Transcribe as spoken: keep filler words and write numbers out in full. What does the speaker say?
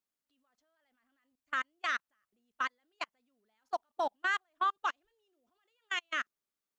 ฉันอยากจะรีฟันและไม่อยากจะอยู่แล้วสกปรกมากเลยห้องปล่อยให้มันมีหนูเข้ามาได้ยังไงอะ